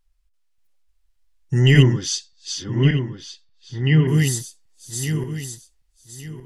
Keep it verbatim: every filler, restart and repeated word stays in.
News, news, news, news, news.